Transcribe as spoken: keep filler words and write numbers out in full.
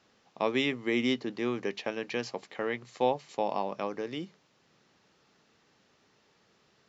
are we ready to deal with the challenges of caring for for our elderly